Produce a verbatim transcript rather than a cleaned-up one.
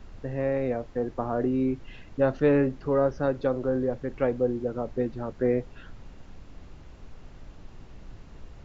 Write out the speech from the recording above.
है या फिर पहाड़ी या फिर थोड़ा-सा जंगल या फिर ट्राइबल जगह पे जहाँ पे